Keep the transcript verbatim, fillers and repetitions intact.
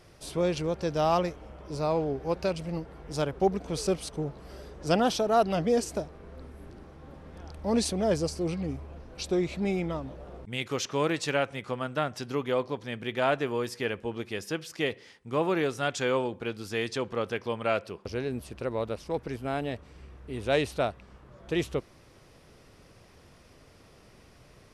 Svoje živote dali za ovu otadžbinu, za Republiku Srpsku, za naša radna mjesta. Oni su najzaslužniji što ih mi imamo. Miko Škorić, ratni komandant druge oklopne brigade Vojske Republike Srpske, govori o značaju ovog preduzeća u proteklom ratu. Željeznici treba odati svo priznanje i zaista tristo